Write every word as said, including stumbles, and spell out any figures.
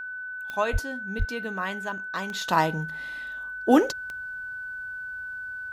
heute mit dir gemeinsam einsteigen. Und